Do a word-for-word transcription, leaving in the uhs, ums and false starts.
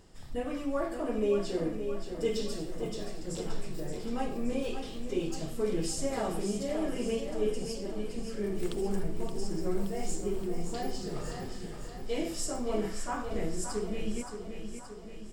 Now, when you work on a major digital project as a academic, you might make data for yourself, and you generally make data so that you can prove your own hypotheses or investigate your own questions. If someone happens to reuse